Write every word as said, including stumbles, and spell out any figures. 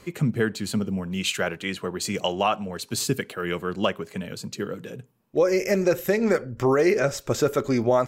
compared to some of the more niche strategies where we see a lot more specific carryover, like with Kineos and Tiro did. Well, and the thing that Brea specifically wants